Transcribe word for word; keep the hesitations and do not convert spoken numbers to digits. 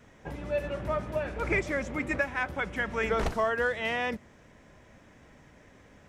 He landed a front flip. Okay, sure, so we did the half pipe trampoline. Goes Carter and